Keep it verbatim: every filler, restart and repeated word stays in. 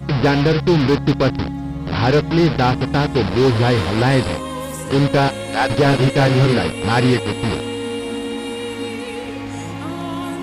जान्डरको मृत्युपछि भारतले दासताको बोझलाई हल्लाए उनका राज्याधिकारीहरूलाई मारिएको थियो।